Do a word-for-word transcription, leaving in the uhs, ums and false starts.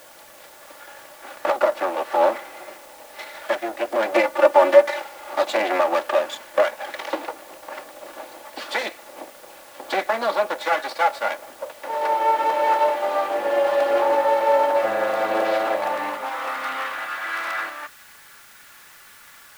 I've got through before. If you get my gear put up on deck, I'll change in my wet clothes. Right. Chief! Chief, bring those up to charge us topside.